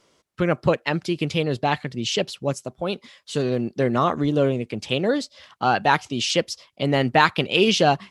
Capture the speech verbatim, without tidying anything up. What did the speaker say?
we're going to put empty containers back onto these ships. What's the point? So they're, they're not reloading the containers uh, back to these ships. And then back in Asia,